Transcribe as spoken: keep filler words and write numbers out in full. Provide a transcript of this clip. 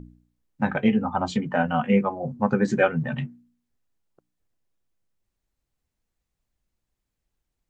なんか L の話みたいな映画もまた別であるんだよね。